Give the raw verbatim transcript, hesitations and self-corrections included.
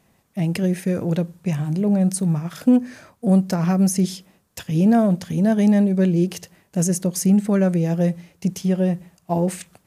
Eingriffe oder Behandlungen zu machen. Und da haben sich Trainer und Trainerinnen überlegt, dass es doch sinnvoller wäre, die Tiere auf